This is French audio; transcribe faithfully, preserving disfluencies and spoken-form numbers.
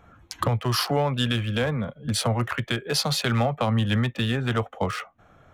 Quant aux Chouans d'Ille-et-Vilaine, ils sont recrutés essentiellement parmi les métayers et leurs proches.